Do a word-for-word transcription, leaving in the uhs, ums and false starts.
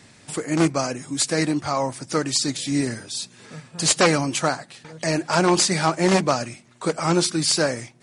for anybody who stayed in power for thirty-six years mm-hmm. to stay on track. And I don't see how anybody could honestly say